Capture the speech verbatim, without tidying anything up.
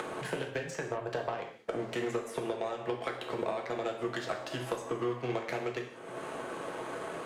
Und Philipp Wenzel war mit dabei. Im Gegensatz zum normalen Blow-Praktikum A kann man halt wirklich aktiv was bewirken. Man kann mit den